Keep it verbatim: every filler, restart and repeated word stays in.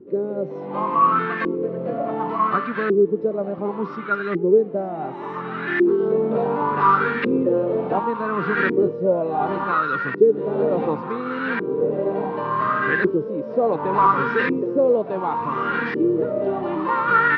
Aquí podéis escuchar la mejor música de los noventas. También tenemos un repaso a la década de los ochenta, de los dos mil. Pero eso sí, solo te bajo, sí, solo te bajo.